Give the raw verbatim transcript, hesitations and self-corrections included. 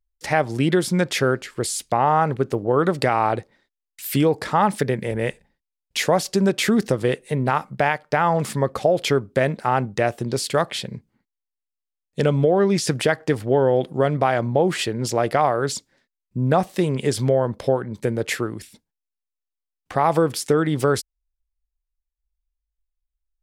have leaders in the church respond with the word of God, feel confident in it, trust in the truth of it, and not back down from a culture bent on death and destruction. In a morally subjective world run by emotions like ours, nothing is more important than the truth. Proverbs thirty verse